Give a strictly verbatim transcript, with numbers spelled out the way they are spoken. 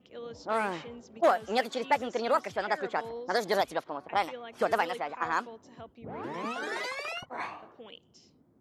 О, мне-то через пять минут тренировка, все, надо отключаться. Надо же держать себя в тонусе, правильно? Все, давай на связи, ага.